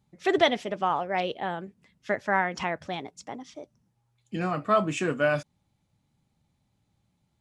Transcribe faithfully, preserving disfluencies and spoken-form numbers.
for the benefit of all, right? Um, for, for our entire planet's benefit. You know, I probably should have asked